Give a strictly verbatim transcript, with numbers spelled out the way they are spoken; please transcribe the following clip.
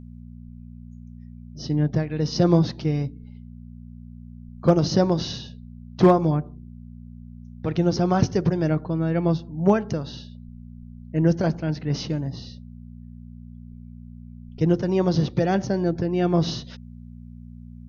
Señor, te agradecemos que conocemos tu amor, porque nos amaste primero cuando éramos muertos en nuestras transgresiones, que no teníamos esperanza, no teníamos